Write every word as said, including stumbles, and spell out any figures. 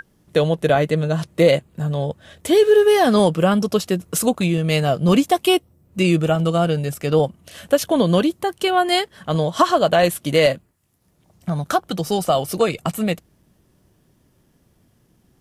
って思ってるアイテムがあって、あの、テーブルウェアのブランドとしてすごく有名なのりたけっていうブランドがあるんですけど、私こののりたけはね、あの、母が大好きで、あの、カップとソーサーをすごい集めて、